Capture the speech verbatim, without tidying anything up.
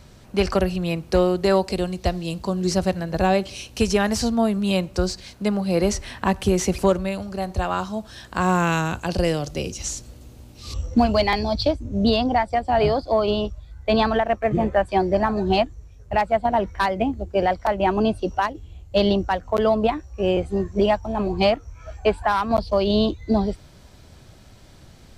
del corregimiento de Boquerón y también con Luisa Fernanda Rabel, que llevan esos movimientos de mujeres a que se forme un gran trabajo a, alrededor de ellas. Muy buenas noches, bien, gracias a Dios. Hoy teníamos la representación de la mujer, gracias al alcalde, lo que es la alcaldía municipal, el Limpal Colombia, que es Liga con la Mujer. Estábamos hoy, nos